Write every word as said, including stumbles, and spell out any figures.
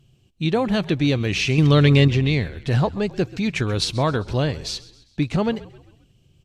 You don't have to be a machine learning engineer to help make the future a smarter place. Become an